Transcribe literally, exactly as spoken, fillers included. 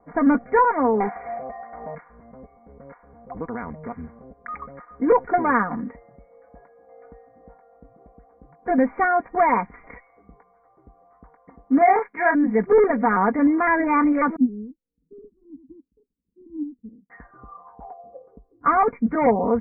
The McDonald's. Look around button. Look around. To the southwest. North Drumsy Boulevard and Marianne Avenue. Outdoors.